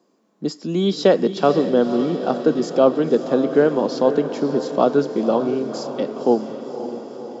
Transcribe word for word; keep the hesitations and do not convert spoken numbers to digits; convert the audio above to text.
Mister Lee shared their childhood memory after discovering the telegram while sorting through his father's belongings at home